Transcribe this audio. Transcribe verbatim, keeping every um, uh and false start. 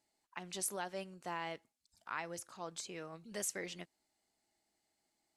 I'm just loving that I was called to this version of